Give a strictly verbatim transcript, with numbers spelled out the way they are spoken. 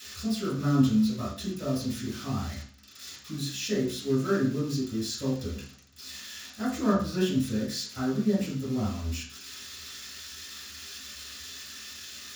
cluster of mountains about two thousand feet high, whose shapes were very whimsically sculpted. After our position fix, I re-entered the lounge.